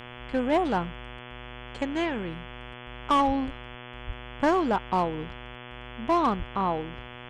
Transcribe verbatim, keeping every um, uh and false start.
gorilla, canary, owl, polar owl, barn owl.